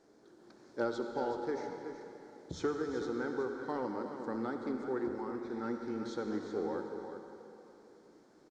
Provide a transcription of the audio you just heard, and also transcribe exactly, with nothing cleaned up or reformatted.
As a politician, serving as a Member of Parliament from nineteen forty-one to nineteen seventy-four,